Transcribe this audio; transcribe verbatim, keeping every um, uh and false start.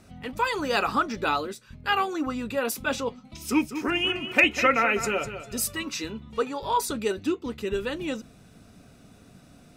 And finally, at one hundred dollars, not only will you get a special Supreme Patronizer distinction, but you'll also get a duplicate of any of the